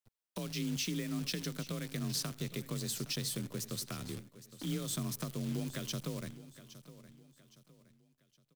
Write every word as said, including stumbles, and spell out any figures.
Oggi in Cile non c'è giocatore che non sappia che cosa è successo in questo stadio. Io sono stato un buon calciatore.